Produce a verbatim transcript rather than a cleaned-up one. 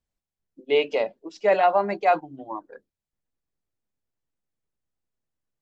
Lake है, उसके अलावा मैं क्या घूमूं वहां पे?